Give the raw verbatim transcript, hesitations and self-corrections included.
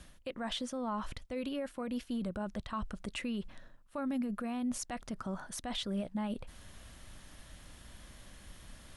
It rushes aloft thirty or forty feet above the top of the tree, forming a grand spectacle, especially at night.